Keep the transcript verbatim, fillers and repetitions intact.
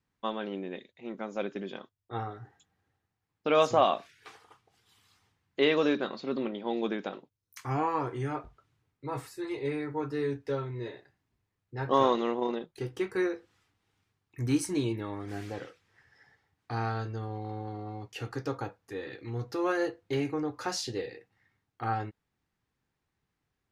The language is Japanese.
ママリンでね、変換されてるじゃん。ああ、それはそう。さ、英語で歌うのそれとも日本語で歌うの？ああ、いや、まあ普通に英語で歌うね。なんああ、か、なるほどね。結局、ディズニーの、なんだろう、あのー曲とかって、元は英語の歌詞で、あ